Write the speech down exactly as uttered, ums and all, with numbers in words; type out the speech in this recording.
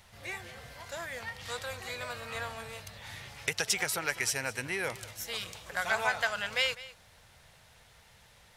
Bien, todo bien, todo tranquilo, me atendieron muy bien. ¿Estas chicas son las que se han atendido? Sí, pero acá falta con el médico.